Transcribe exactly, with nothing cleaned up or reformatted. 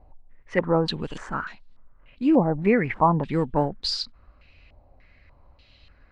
said Rosa with a sigh. "You are very fond of your bulbs."